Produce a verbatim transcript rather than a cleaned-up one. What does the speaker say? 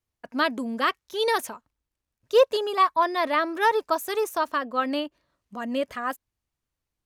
हातमा ढुङ्गा किन छ? के तिमीलाई अन्न राम्ररी कसरी सफा गर्ने भन्ने थाहा